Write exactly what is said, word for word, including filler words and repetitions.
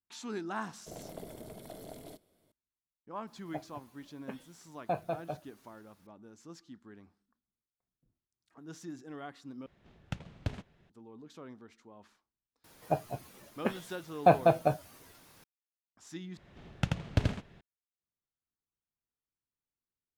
actually lasts. Yo, I'm two weeks off of preaching, and this is like, I just get fired up about this. Let's keep reading. And this is interaction that Moses with the Lord. Look starting in verse twelve. Moses said to the Lord, see you.